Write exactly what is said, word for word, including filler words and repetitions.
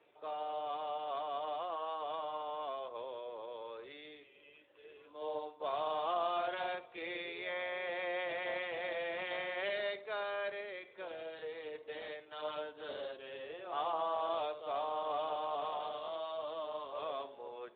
का होई मुबारक ये कर कर दे नजर आका